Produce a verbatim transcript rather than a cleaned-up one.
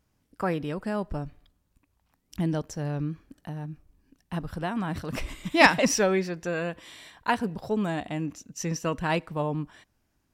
kan je die ook helpen. En dat uh, uh, heb ik gedaan eigenlijk. Ja. En zo is het uh, eigenlijk begonnen. En t- sinds dat hij kwam,